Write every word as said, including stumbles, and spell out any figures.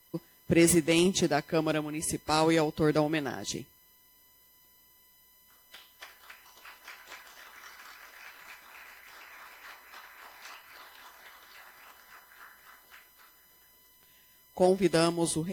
presidente da Câmara Municipal e autor da homenagem. Convidamos o